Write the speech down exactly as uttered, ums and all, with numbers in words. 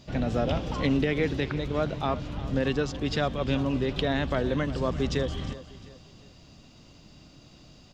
का नज़ारा। India gate देखने के बाद आप मेरे जस्ट पीछे आप अभी हम लोग देख के आए हैं पार्लियामेंट, वहाँ पीछे